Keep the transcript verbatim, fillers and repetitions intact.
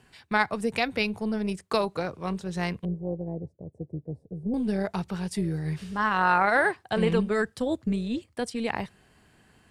Maar op de camping konden we niet koken, want we zijn onvoorbereide stadse types zonder apparatuur. Maar a little bird told me dat jullie eigenlijk